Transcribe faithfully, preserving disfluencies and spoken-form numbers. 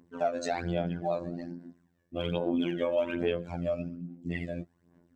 나는 작년이 왔느냐? 너희가 오늘 여호와를 대역하면 너희는